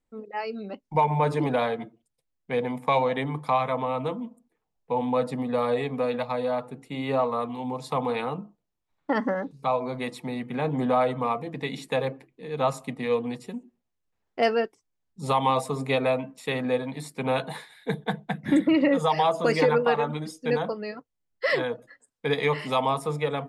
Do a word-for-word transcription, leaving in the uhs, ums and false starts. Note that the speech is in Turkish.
Mülayim mi? Bombacı Mülayim. Benim favorim, kahramanım. Bombacı Mülayim, böyle hayatı tiye alan, umursamayan, Hı hı. dalga geçmeyi bilen Mülayim abi. Bir de işler hep e, rast gidiyor onun için. Evet. Zamansız gelen şeylerin üstüne, zamansız gelen paranın Başarıların üstüne üstüne. konuyor. Evet. Bir de yok, zamansız gelen